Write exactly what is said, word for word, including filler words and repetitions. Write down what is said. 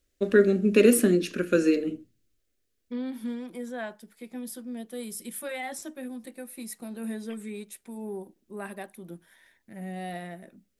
Uma pergunta interessante para fazer, né? Uhum, exato. Por que que eu me submeto a isso? E foi essa pergunta que eu fiz quando eu resolvi, tipo, largar tudo. É,